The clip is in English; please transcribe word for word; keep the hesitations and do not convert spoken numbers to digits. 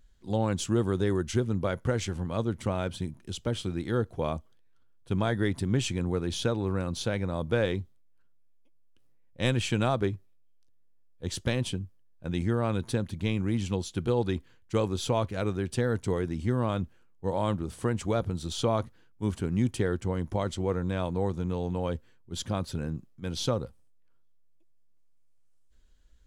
Lawrence River, they were driven by pressure from other tribes, especially the Iroquois, to migrate to Michigan, where they settled around Saginaw Bay. Anishinaabe expansion and the Huron attempt to gain regional stability drove the Sauk out of their territory. The Huron were armed with French weapons. The Sauk moved to a new territory in parts of what are now northern Illinois, Wisconsin, and Minnesota.